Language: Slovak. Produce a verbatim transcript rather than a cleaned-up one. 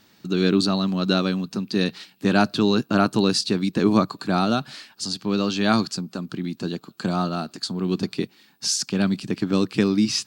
do Jeruzalému a dávajú mu tam tie, tie ratole, ratolestia, vítajú ho ako kráľa. A som si povedal, že ja ho chcem tam privítať ako kráľa. Tak som urobil také z keramiky také veľké listy